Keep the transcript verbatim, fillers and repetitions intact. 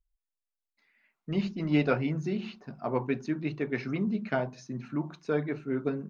Nicht in jeder Hinsicht, aber bezüglich der Geschwindigkeit sind Flugzeuge Vögeln